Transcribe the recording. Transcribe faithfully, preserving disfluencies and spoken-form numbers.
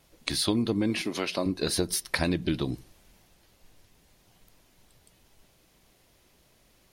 Gesunder Menschenverstand ersetzt keine Bildung.